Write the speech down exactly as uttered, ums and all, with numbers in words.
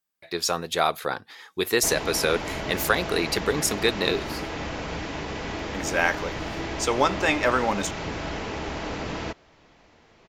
on the job front with this episode, and frankly, to bring some good news. Exactly. So one thing everyone is